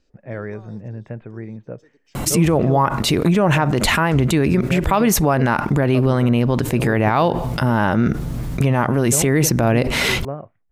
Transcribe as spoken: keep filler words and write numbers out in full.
areas and, and intensive reading stuff. So you don't want to, you don't have the time to do it. You're, you're probably just one not ready, willing, and able to figure it out. Um, you're not really serious about it. Love.